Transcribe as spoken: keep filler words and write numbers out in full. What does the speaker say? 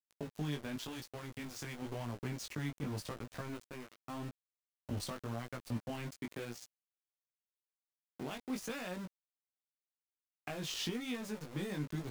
hopefully eventually Sporting Kansas City will go on a win streak and we'll start to turn this thing around and we'll start to rack up some points because, like we said, as shitty as it's been through the